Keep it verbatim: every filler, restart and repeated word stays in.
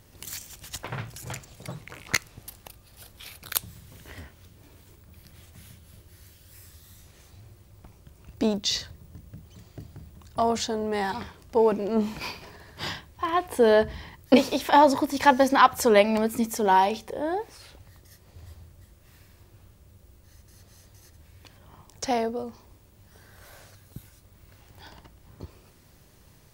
Beach. Ocean, Meer, Boden. Warte. Ich, ich versuche dich gerade ein bisschen abzulenken, damit es nicht zu leicht ist. Table.